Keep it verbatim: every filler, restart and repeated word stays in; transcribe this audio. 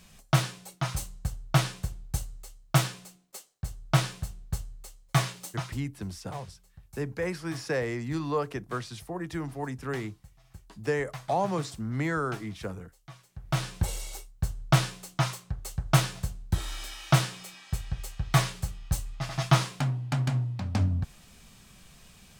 Repeat themselves. They basically say, you look at verses forty-two and forty-three, they almost mirror each other.